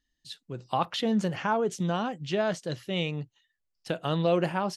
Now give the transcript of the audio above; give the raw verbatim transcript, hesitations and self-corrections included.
with auctions and how it's not just a thing to unload a house.